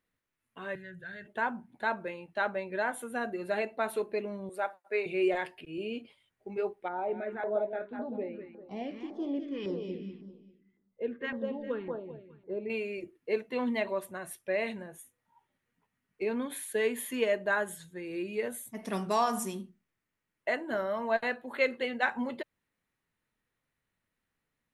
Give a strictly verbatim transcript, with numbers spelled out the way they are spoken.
Ai, a gente tá, tá bem, tá bem, graças a Deus. A gente passou por uns aperreios aqui com meu pai, mas agora tá tudo bem. É, o que que ele teve? Ele teve doença. Ele, ele tem uns negócios nas pernas. Eu não sei se é das veias. É trombose? É não, é porque ele tem da- muita